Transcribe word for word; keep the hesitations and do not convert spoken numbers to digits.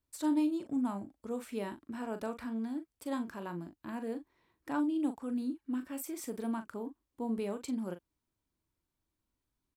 सुस्रानायनि उनाव, रफीआ भारतआव थांनो थिरां खालामो आरो गावनि नखरनि माखासे सोद्रोमाखौ बम्बेआव थिनहरो।